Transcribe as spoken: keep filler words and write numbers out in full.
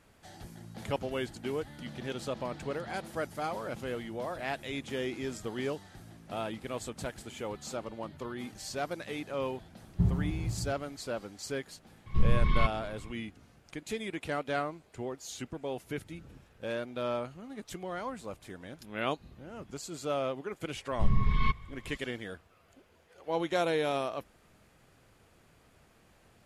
A couple ways to do it. You can hit us up on Twitter, at Fred Faour, F A O U R, at A J is the real. Uh, you can also text the show at seven one three, seven eight zero, three seven seven six. And uh, as we continue to count down towards Super Bowl fifty, and uh, I only got two more hours left here, man. Well, yeah, this is uh, we're going to finish strong. I'm going to kick it in here. Well, we got a, uh, a